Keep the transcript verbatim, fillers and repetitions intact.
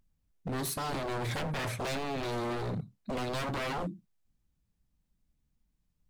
بص أنا بحب أفلام آه، ليوناردو أوي.